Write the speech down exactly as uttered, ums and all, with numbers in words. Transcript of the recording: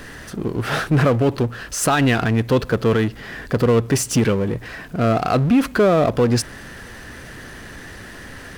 на работу Саня, а не тот, который, которого тестировали. Отбивка, аплодисменты.